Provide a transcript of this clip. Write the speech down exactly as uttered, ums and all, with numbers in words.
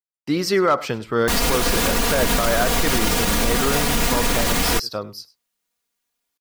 These eruptions were explosive and fed by activities in neighboring volcanic systems.